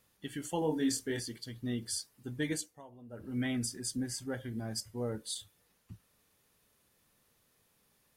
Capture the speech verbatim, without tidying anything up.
If you follow these basic techniques, the biggest problem that remains is misrecognized words.